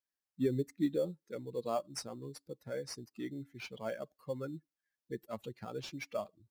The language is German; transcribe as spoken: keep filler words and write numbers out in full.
Wir Mitglieder der Moderaten Sammlungspartei sind gegen Fischereiabkommen mit afrikanischen Staaten.